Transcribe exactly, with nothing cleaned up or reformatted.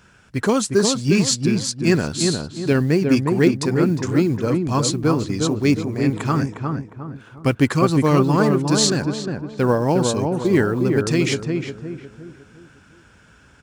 Because this because yeast is in us, in us, there may there be may great and undreamed of possibilities awaiting mankind. mankind. But because, but because of our line of descent, descent there are also there are clear limitations. limitations.